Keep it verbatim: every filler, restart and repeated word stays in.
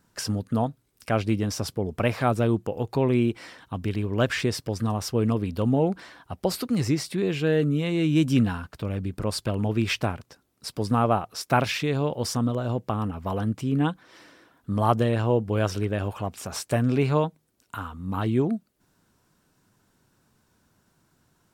Smutno, každý deň sa spolu prechádzajú po okolí, aby Liu lepšie spoznala svoj nový domov a postupne zisťuje, že nie je jediná, ktorej by prospel nový štart. Spoznáva staršieho osamelého pána Valentína, mladého bojazlivého chlapca Stanleyho a Maju,